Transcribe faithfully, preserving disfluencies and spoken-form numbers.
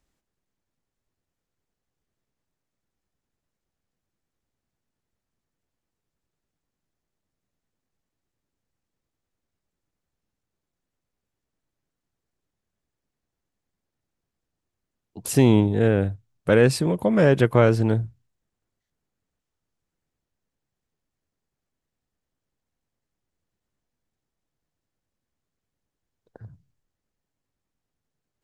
Sim, é. Parece uma comédia quase, né?